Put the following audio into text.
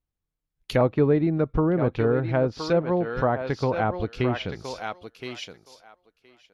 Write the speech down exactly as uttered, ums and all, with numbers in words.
Calculating the perimeter Calculating has the perimeter several practical has several applications. Practical applications.